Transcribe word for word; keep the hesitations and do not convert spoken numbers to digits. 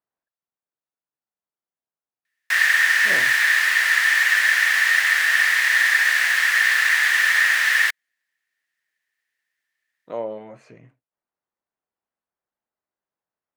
Ah, oh, sí.